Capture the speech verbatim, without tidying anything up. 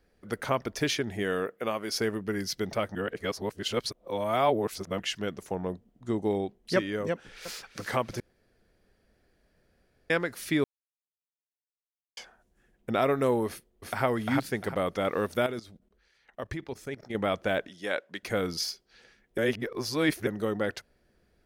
The competition here, and obviously everybody's been talking to Lyle Wolf, Schmidt, the former Google C E O. Yep, yep. The competition dynamic feel, and I don't know if how you think about that, or if that is, are people thinking about that yet? Because then going back to